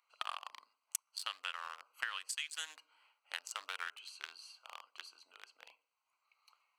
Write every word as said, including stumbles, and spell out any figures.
um, some that are fairly seasoned, and some that are just as uh, just as new as me.